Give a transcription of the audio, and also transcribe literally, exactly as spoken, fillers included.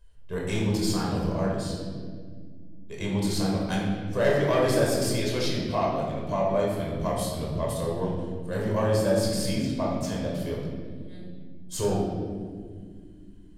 they're able to sign other artists. They're able to sign up, and for every artist that succeeds, especially in pop, like in the pop life and the pop in the pop star world, for every artist that succeeds, there's probably ten that failed. So